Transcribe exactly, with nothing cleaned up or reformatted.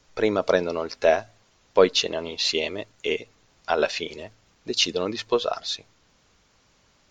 Prima prendono il tè, poi cenano insieme e, alla fine, decidono di sposarsi.